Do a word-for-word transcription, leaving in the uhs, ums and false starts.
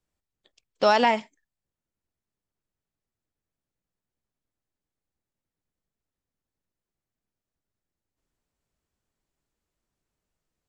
Todas las...